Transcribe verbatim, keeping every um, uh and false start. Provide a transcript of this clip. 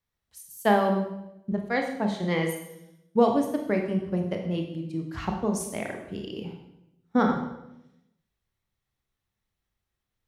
So, the first question is, what was the breaking point that made you do couples therapy? Huh.